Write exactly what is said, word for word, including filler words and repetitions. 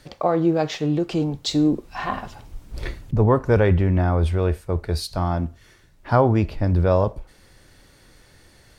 are you actually looking to have? The work that I do now is really focused on how we can develop